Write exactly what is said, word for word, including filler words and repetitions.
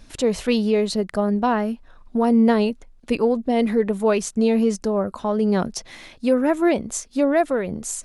After three years had gone by, one night, the old man heard a voice near his door calling out, "Your Reverence! Your Reverence!"